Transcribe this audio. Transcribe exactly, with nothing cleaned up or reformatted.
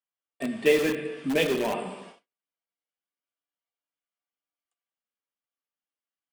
and David Megawan.